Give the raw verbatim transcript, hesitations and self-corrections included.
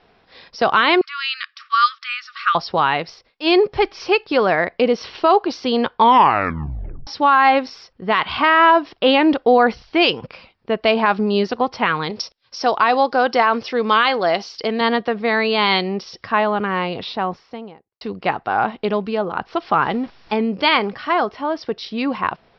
So I am doing twelve Days of Housewives. In particular, it is focusing on housewives that have and or think that they have musical talent. So I will go down through my list, and then at the very end, Kyle and I shall sing it together. It'll be a lots of fun. And then, Kyle, tell us what you have.